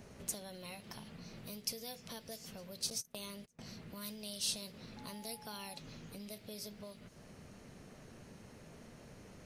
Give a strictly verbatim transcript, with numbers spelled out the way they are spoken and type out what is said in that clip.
of America, and to the republic for which it stands, one nation, under God, indivisible,